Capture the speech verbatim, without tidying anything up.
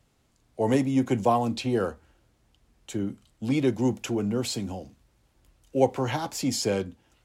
Or maybe you could volunteer to lead a group to a nursing home. Or perhaps, he said,